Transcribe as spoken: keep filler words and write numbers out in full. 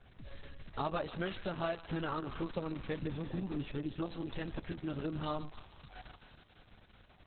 Aber ich möchte halt, keine Ahnung, Klostermann gefällt mir so gut und ich will nicht noch so einen Kämpfer-Typen da drin haben.